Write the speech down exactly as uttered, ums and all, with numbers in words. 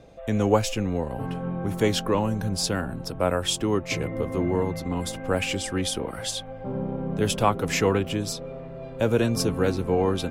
In the Western world, we face growing concerns about our stewardship of the world's most precious resource. There's talk of shortages, evidence of reservoirs and